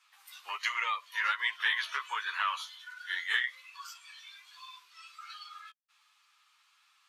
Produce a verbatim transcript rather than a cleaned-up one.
We'll do it up. You know what I mean? Vegas Pit Boys in house. Yeah, yeah.